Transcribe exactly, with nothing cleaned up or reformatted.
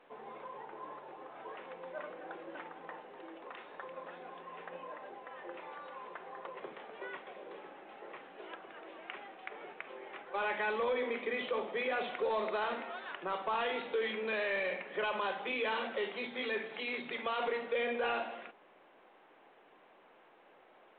Παρακαλώ η μικρή Σοφία Σκόρδα να πάει στην ε, γραμματεία, εκεί στη Λευκή, στη μαύρη τέντα.